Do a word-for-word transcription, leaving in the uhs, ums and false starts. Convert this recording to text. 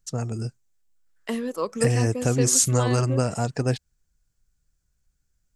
sahnede. Evet, okuldaki Ee, tabii arkadaşlarımız vardı. sınavlarında arkadaş